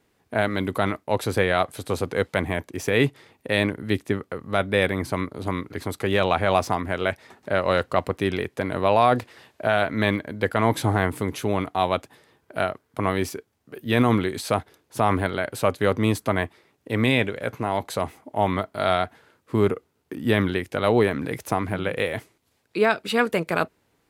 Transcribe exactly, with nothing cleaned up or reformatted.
Men du kan också säga förstås att öppenhet i sig är en viktig värdering som, som liksom ska gälla hela samhället och öka på tilliten överlag. Men det kan också ha en funktion av att på något vis genomlysa samhället så att vi åtminstone är medvetna också om hur jämlikt eller ojämlikt samhället är. Jag själv tänker att